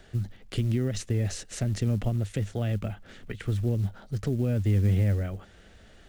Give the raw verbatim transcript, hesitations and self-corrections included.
King Eurystheus sent him upon the fifth labour, which was one little worthy of a hero.